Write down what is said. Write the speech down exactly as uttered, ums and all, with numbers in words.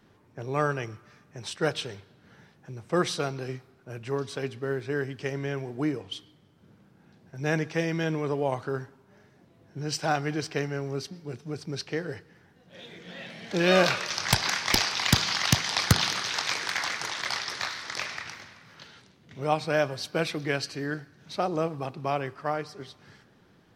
and learning and stretching. And the first Sunday that George Sageberry was here, he came in with wheels. And then he came in with a walker. And this time he just came in with with, with Miss Carrie. Amen. Yeah. We also have a special guest here. That's what I love about the body of Christ. There's